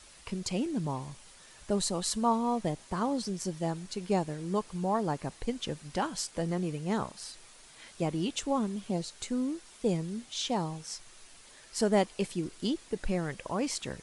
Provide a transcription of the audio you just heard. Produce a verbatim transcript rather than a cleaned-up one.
contain them all, though so small that thousands of them together look more like a pinch of dust than anything else. Yet each one has two thin shells, so that if you eat the parent oyster,